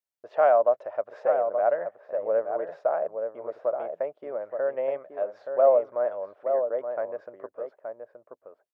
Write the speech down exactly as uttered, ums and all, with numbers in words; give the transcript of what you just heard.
The child ought to have a say in the matter, and whatever we decide, you must let me thank you in her name as well as my own for your great kindness in proposing.